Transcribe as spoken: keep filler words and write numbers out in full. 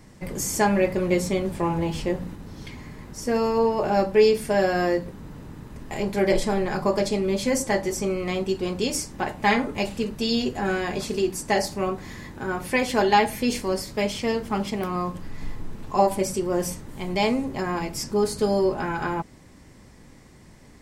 Some recommendation from Malaysia. So, a brief uh, introduction. Aquaculture in Malaysia started in nineteen twenties. Part-time activity, uh, actually it starts from uh, fresh or live fish for special function or, or festivals, and then uh, it goes to uh, uh,